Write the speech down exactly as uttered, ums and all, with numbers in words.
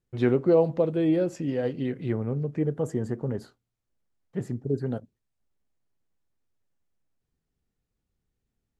Yo lo he cuidado un par de días y, hay- y, y uno no tiene paciencia con eso. Es impresionante.